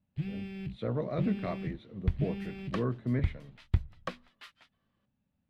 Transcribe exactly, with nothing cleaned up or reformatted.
Several other copies of the portrait were commissioned.